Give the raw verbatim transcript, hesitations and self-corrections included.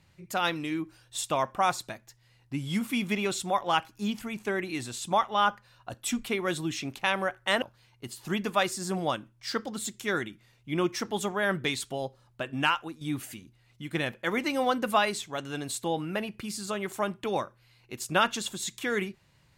big-time new star prospect. The Eufy Video Smart Lock E three thirty is a smart lock, a two K resolution camera, and it's three devices in one. Triple the security. You know triples are rare in baseball, but not with Eufy. You can have everything in one device rather than install many pieces on your front door. It's not just for security.